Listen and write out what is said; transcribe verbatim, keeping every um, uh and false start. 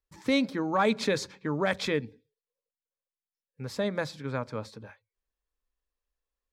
think you're righteous, you're wretched. And the same message goes out to us today.